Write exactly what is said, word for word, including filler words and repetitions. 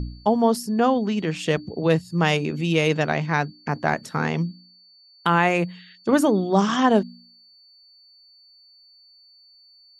almost no leadership with my V A that I had at that time. I, there was a lot of